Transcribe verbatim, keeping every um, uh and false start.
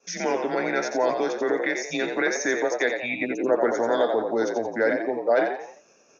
No te imaginas cuánto. Espero que siempre sepas que aquí tienes una persona a la cual puedes confiar y contar